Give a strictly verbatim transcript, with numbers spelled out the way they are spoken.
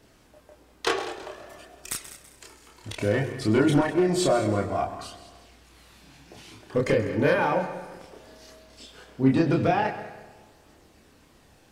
Okay, so there's my inside of my box. Okay, now we did the back.